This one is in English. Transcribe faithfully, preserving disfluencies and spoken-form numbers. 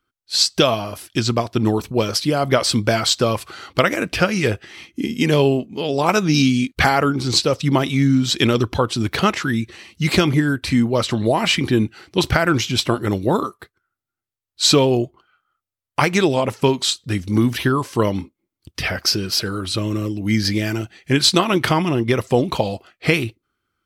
stuff is about the Northwest. Yeah, I've got some bass stuff, but I got to tell you, you know, a lot of the patterns and stuff you might use in other parts of the country, you come here to Western Washington, those patterns just aren't going to work. So I get a lot of folks, they've moved here from Texas, Arizona, Louisiana, and it's not uncommon I get a phone call. Hey,